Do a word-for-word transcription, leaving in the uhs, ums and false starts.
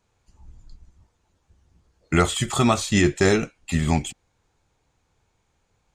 Leur suprématie est telle qu'ils ont